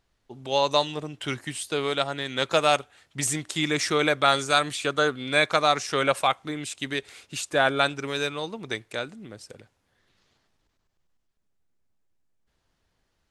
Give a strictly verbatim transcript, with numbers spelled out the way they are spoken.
bu adamların türküsü de böyle hani ne kadar bizimkiyle şöyle benzermiş ya da ne kadar şöyle farklıymış gibi hiç değerlendirmelerin oldu mu? Denk geldin mi mesela?